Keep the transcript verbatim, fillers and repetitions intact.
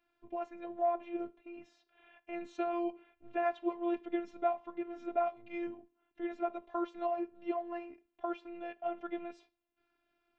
blessings and robs you of peace. And so that's what really forgiveness is about. Forgiveness is about you. Forgiveness is about the person, the only person that unforgiveness